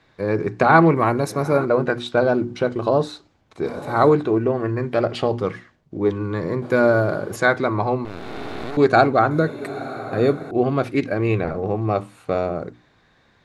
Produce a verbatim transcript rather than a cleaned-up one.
آه، التعامل مع الناس مثلا لو انت هتشتغل بشكل خاص، ت- تحاول تقول لهم ان انت لا شاطر، وان انت ساعة لما هم يتعالجوا عندك هيبقوا هم في ايد امينة، وهم في